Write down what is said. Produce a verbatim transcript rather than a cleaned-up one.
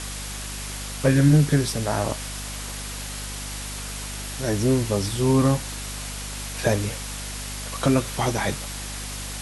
ولا ممكن نسمعها. عايزين فزورة ثانية، أفكر لك في واحدة حلوة.